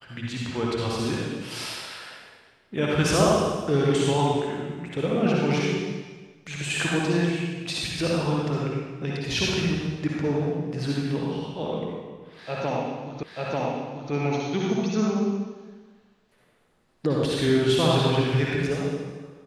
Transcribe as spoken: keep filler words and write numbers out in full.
midi pour être rassasié. Et après ça, euh, le soir, donc, euh, tout à l'heure, là, j'ai mangé. Je me suis commandé une petite pizza orientale avec des champignons, des poivrons, des olives noires. Oh Attends, attends, t'as mangé deux fois pizza, non? Non, parce que le soir, j'ai mangé une vraie pizza.